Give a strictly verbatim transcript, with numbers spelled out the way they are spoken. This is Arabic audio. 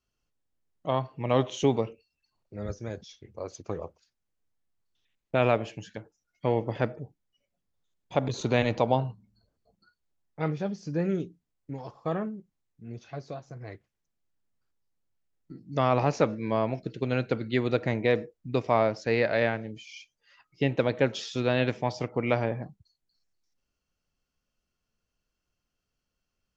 اه، ما انا قلت سوبر. انا ما سمعتش، انت صوتك قطع. لا لا، مش مشكلة. هو بحبه. بحب السوداني طبعا. انا مش عارف السوداني مؤخرا، مش حاسه احسن حاجه. ده على حسب، ما ممكن تكون اللي انت بتجيبه ده كان جايب دفعة سيئة يعني، مش اكيد انت ما اكلتش السوداني اللي في مصر كلها يعني.